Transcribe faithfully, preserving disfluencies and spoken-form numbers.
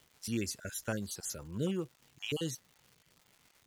здесь останься со мною, я